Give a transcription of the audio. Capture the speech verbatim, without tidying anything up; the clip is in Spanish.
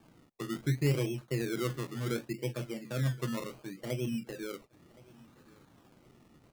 Edificio robusto de gruesos muros y pocas ventanas como resultado un interior